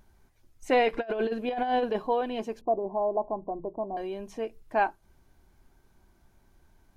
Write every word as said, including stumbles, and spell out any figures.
Se declaró lesbiana desde joven y es expareja de la cantante canadiense Ka.